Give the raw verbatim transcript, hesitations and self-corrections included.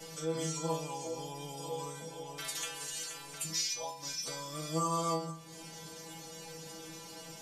ای وای تو شام غم